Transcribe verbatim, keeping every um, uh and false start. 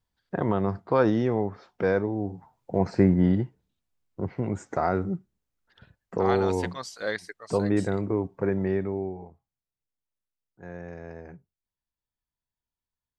É, mano, tô aí, eu espero conseguir um estágio. Ah, não, você Tô, consegue, você tô consegue sim. mirando primeiro